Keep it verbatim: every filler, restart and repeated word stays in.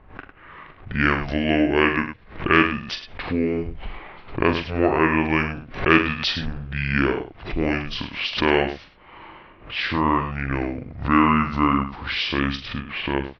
the envelope edit, edit tool. That's more editing, editing the uh, points of stuff. Certain, you know, very, very precise type stuff.